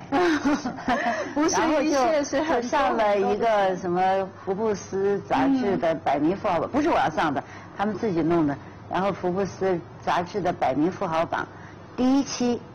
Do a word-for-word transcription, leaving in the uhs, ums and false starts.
不是一切是很上了一个什么福布斯杂志的百名富豪榜，不是我要上的，他们自己弄的。然后福布斯杂志的百名富豪榜第一期